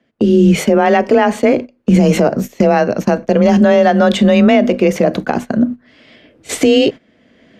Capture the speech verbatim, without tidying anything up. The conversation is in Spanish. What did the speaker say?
y se va a la clase y ahí se va, se va, o sea, terminas nueve de la noche, nueve y media, te quieres ir a tu casa, ¿no? Sí,